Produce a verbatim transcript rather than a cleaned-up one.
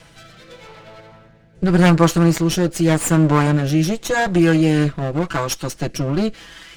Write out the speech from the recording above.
Dobar dan, poštovani slušalci, ja sam Bojana Žižića. Bio je ovo, kao što ste čuli,